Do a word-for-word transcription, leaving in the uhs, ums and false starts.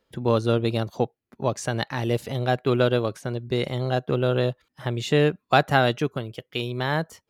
تو بازار بگن خب واکسن الف اینقدر دلاره، واکسن ب اینقدر دلاره. همیشه باید توجه کنین که قیمت